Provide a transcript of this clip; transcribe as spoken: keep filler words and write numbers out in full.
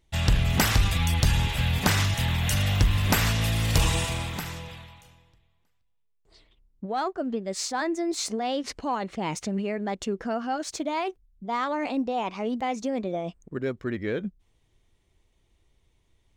Welcome to the Sons and Slaves podcast. I'm here with my two co-hosts today, Valor and Dad. How are you guys doing today? We're doing pretty good.